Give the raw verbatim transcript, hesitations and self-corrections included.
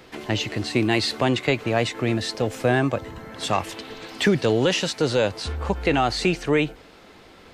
As you can see, nice sponge cake. The ice cream is still firm, but soft. Two delicious desserts cooked in our C three